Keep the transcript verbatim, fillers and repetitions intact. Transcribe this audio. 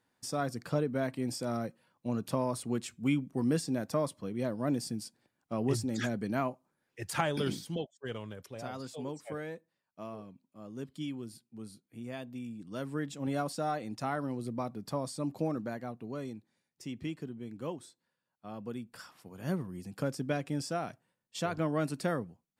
decides to cut it back inside on a toss, which we were missing that toss play. We hadn't run it since uh, what's his name had been out. And Tyler smoked Fred on that play. Tyler so smoked Fred. Um, uh, Lipke was was he had the leverage on the outside, and Tyron was about to toss some cornerback out the way, and T P could have been ghost. Uh, but he, for whatever reason, cuts it back inside. Shotgun yeah. runs are terrible.